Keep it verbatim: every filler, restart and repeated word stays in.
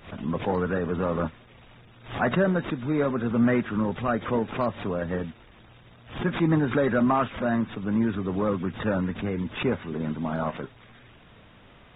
before the day was over. I turned the Chapuis over to the matron who applied cold cloth to her head. Fifty minutes later, Marchbanks of the News of the World returned and came cheerfully into my office.